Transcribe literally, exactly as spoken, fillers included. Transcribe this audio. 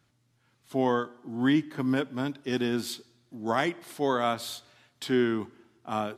for recommitment. It is right for us to uh,